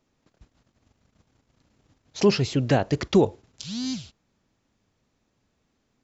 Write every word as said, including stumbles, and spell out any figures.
слушай сюда ты кто